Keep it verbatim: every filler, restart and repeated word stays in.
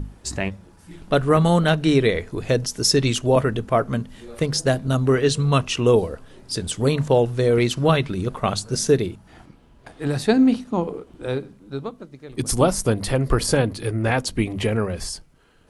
Staying. But Ramon Aguirre, who heads the city's water department, thinks that number is much lower, since rainfall varies widely across the city. It's less than ten percent, and that's being generous.